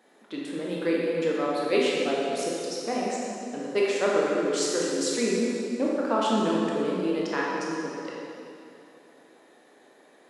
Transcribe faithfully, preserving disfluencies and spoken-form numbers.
Due to any great danger of observation by the precipitous banks, and the thick shrubbery which skirted the stream, no precaution known to an Indian attack was neglected.